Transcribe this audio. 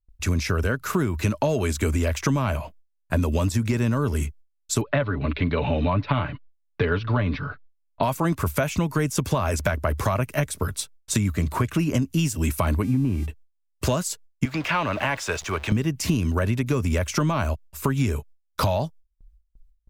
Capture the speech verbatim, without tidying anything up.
to ensure their crew can always go the extra mile, and the ones who get in early so everyone can go home on time. There's Grainger, offering professional-grade supplies backed by product experts so you can quickly and easily find what you need. Plus, you can count on access to a committed team ready to go the extra mile for you. Call,